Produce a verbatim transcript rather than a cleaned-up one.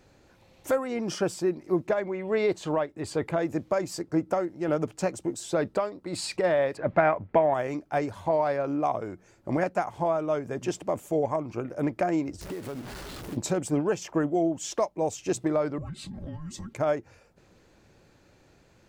Very interesting. Again, we reiterate this, okay? That basically don't, you know, the textbooks say don't be scared about buying a higher low. And we had that higher low there just above four hundred. And again, it's given in terms of the risk reward, stop loss just below the risk, okay?